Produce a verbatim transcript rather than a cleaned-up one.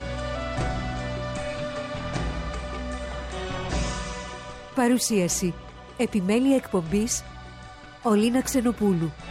Παρουσίαση. Επιμέλεια εκπομπής Ολίνα Ξενοπούλου.